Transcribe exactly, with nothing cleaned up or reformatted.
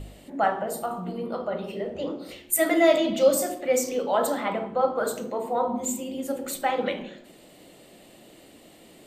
purpose of doing a particular thing. Similarly, Joseph Priestley also had a purpose to perform this series of experiments.